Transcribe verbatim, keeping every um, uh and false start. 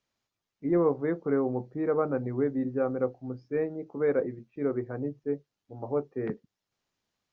Iyo bavuye kureba umupira bananiwe biryamira ku musenyi kubera ibiciro bihanitse mu mahoteli.